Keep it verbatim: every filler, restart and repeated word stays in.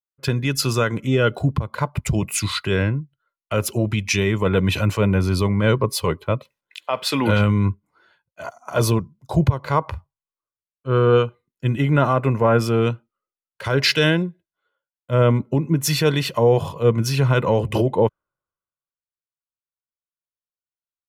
tendiere zu sagen, eher Cooper Kupp totzustellen als O B J, weil er mich einfach in der Saison mehr überzeugt hat. Absolut. Ähm, also Cooper Kupp äh, in irgendeiner Art und Weise kaltstellen ähm, und mit sicherlich auch, äh, mit Sicherheit auch Druck auf